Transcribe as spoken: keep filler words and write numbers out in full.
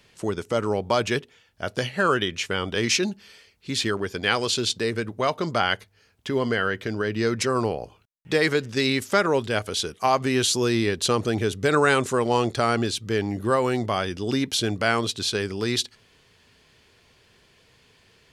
for the federal budget at the Heritage Foundation. He's here with analysis. David, welcome back to American Radio Journal. David, the federal deficit, obviously it's something has been around for a long time. It's been growing by leaps and bounds, to say the least.